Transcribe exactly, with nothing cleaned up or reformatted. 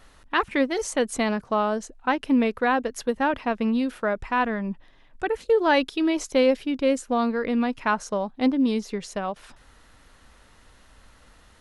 "After this," said Santa Claus, "I can make rabbits without having you for a pattern. But if you like, you may stay a few days longer in my castle and amuse yourself."